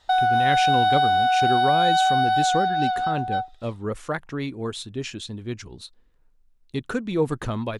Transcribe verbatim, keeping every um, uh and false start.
to the national government should arise from the disorderly conduct of refractory or seditious individuals. It could be overcome by